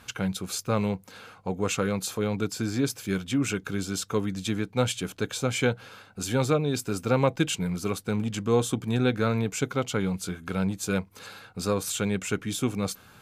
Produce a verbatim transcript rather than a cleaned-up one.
mieszkańców stanu. Ogłaszając swoją decyzję, stwierdził, że kryzys kowid dziewiętnaście w Teksasie związany jest z dramatycznym wzrostem liczby osób nielegalnie przekraczających granice. Zaostrzenie przepisów nastąpiło